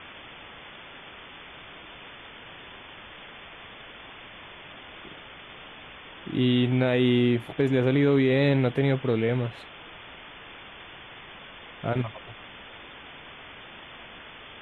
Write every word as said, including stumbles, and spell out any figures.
Y ahí pues le ha salido bien, no ha tenido problemas. Ah, no.